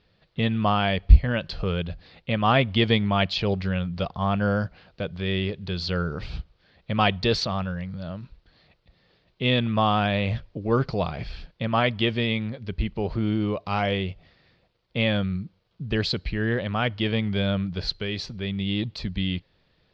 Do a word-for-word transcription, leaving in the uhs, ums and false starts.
in my parenthood, am I giving my children the honor that they deserve? Am I dishonoring them? In my work life, am I giving the people who I am their superior, am I giving them the space that they need to be